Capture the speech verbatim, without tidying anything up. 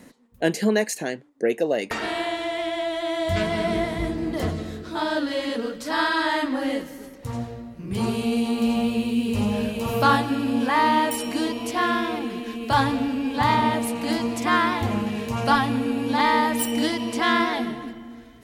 Until next time, break a leg. And a little time with me. Fun, laughs, good time. Fun, laughs, good time. Fun, laughs, good time.